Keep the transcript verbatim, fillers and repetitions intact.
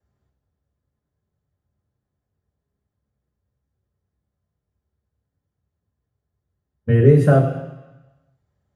मेरे हिसाब